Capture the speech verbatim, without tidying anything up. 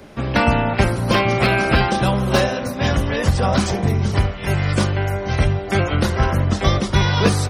Don't let a memory torture me.